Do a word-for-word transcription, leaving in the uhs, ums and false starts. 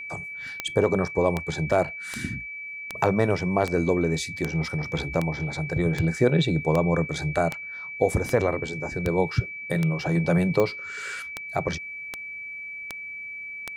Espero que nos podamos presentar al menos en más del doble de sitios en los que nos presentamos en las anteriores elecciones y que podamos representar, ofrecer la representación de Vox en los ayuntamientos aproximadamente.